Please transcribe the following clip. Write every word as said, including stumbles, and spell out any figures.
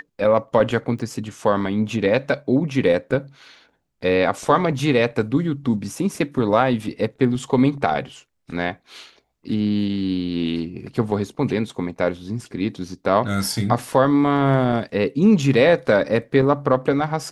ela pode acontecer de forma indireta ou direta. É, a forma direta do YouTube, sem ser por live, é pelos comentários, né? E que eu vou respondendo os comentários dos inscritos e tal. Ah, A sim. forma é, indireta é pela própria narração